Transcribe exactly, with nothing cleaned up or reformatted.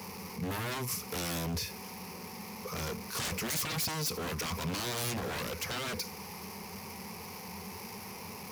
move and uh, collect resources, or drop a mine, or a turret.